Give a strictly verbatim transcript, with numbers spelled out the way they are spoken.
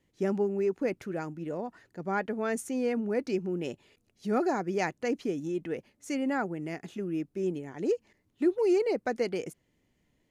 ရန်ပုံငွေအဖွဲ့ထူထောင်ပြီးတော့ကမ္ဘာတဝန်းဆင်းရဲမွဲတေမှုနဲ့ယောဂဗျတိုက်ဖြစ်ရေးအတွက်စေတနာဝန်ထမ်းအလှူတွေပေးနေတာလေလူမှုရေးနဲ့ပတ်သက်တဲ့